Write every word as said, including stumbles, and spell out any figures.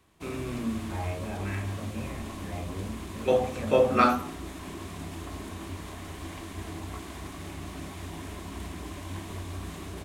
ไปก็มาตรงนี้อะไรนี้พบพบรัก